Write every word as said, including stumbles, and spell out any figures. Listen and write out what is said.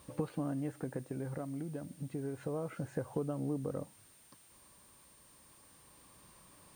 Послано несколько телеграмм людям, интересовавшимся ходом выборов.